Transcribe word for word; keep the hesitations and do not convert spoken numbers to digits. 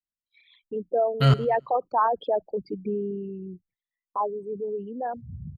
Então, Hã. iria cortar aqui a corte de asa de ruína